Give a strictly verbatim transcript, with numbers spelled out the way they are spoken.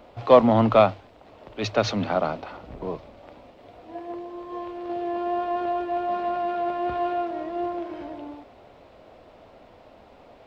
और मोहन का रिश्ता समझा रहा था। वो